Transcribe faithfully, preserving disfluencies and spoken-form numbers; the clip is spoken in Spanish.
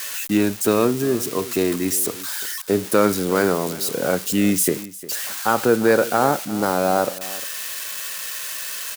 Y entonces, ok, listo. Entonces, bueno, vamos, aquí dice, aprender a nadar